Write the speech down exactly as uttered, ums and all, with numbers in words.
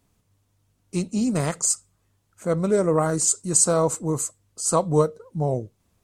In Emacs, familiarize yourself with subword mode.